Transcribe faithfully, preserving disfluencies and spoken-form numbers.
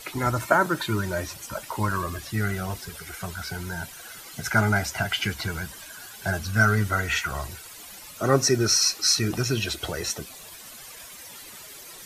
Now the fabric's really nice. It's that corduroy material. See if we can focus in there. It's got a nice texture to it, and it's very, very strong. I don't see this suit. This is just placed.